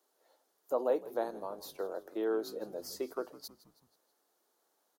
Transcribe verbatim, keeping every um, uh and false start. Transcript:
The Lake Van Monster appears in the Secret